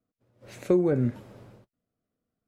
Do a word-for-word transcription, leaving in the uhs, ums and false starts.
Fuan